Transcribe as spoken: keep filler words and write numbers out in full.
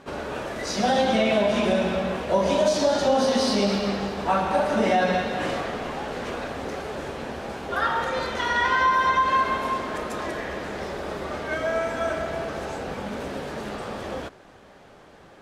島根県隠岐郡隠岐の島町出身、八角部屋。